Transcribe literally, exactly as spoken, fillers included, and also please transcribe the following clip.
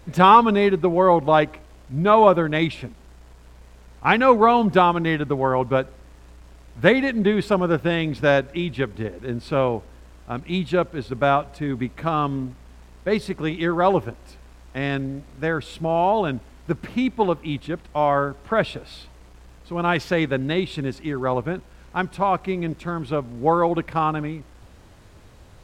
dominated the world like no other nation. I know Rome dominated the world, but they didn't do some of the things that Egypt did. And so um, Egypt is about to become basically irrelevant. And they're small, and the people of Egypt are precious. So when I say the nation is irrelevant, I'm talking in terms of world economy,